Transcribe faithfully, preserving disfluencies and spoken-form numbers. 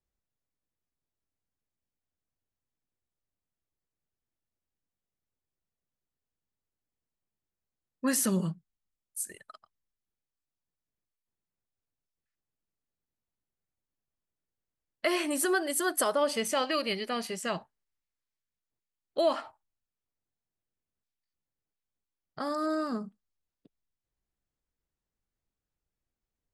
为什么？哎，你这么你这么早到学校，六点就到学校，哇，嗯